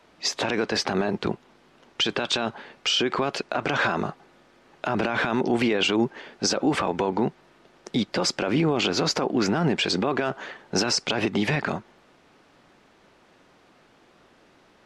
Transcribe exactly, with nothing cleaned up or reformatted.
Starego Testamentu przytacza przykład Abrahama. Abraham uwierzył, zaufał Bogu i to sprawiło, że został uznany przez Boga za sprawiedliwego.